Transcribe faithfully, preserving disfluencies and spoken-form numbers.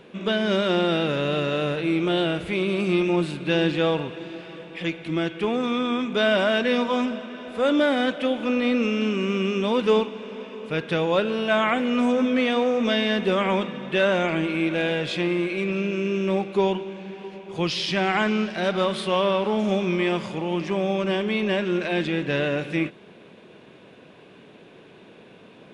ما فيه مزدجر حكمة بالغة فما تغني النذر فتول عنهم يوم يدعو الداع إلى شيء نكر خش عن أبصارهم يخرجون من الأجداث